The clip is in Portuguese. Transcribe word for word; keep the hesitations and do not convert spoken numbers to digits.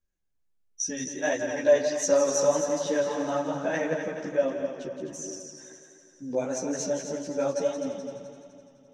Sim, sim. É, na verdade, só, só o Cristiano Ronaldo carrega Portugal, né? Tipo isso. Embora a seleção de Portugal tenha